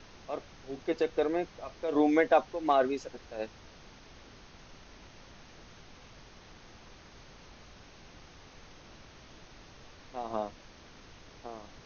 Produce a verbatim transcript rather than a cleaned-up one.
और भूख के चक्कर में आपका रूममेट आपको मार भी सकता है। हाँ हाँ हाँ।